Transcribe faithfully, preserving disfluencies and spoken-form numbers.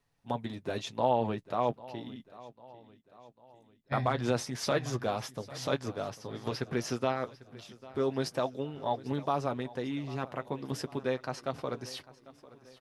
uma habilidade nova e tal, porque trabalhos assim só desgastam, só desgastam. E você precisa de, pelo menos ter algum, algum embasamento aí já para quando você puder cascar fora desse tipo.